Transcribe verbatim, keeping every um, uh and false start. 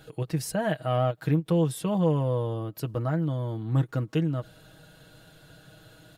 От і все. А крім того всього, це банально меркантильна